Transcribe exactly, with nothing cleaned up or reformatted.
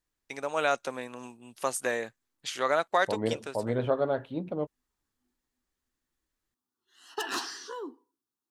Tem que dar uma olhada também, não, não faço ideia. Acho que joga na quarta Palmeiras, ou quinta. Palmeiras joga na quinta, meu.